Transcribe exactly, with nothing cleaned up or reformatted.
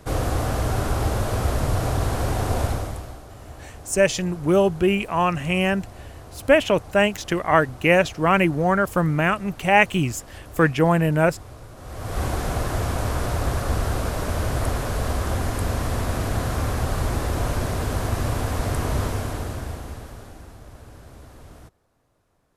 Session will be on hand. Special thanks to our guest, Ronnie Warner from Mountain Khakis, for joining us.